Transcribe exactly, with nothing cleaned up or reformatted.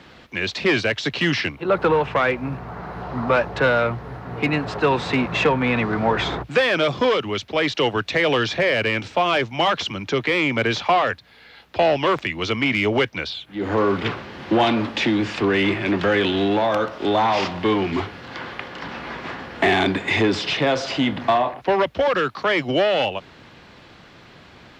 witnessed his execution. He looked a little frightened, but uh, he didn't still see, show me any remorse. Then a hood was placed over Taylor's head and five marksmen took aim at his heart. Paul Murphy was a media witness. You heard one, two, three, and a very lar- loud boom. And his chest heaved up. For reporter Craig Wall,